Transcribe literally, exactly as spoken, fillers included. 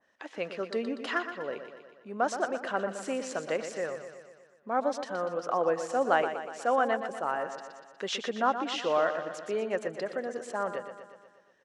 I think he'll do you capitally. You must let me come and see someday soon. Marvel's tone was always so light, so unemphasized, that she could not be sure of its being as indifferent as it sounded.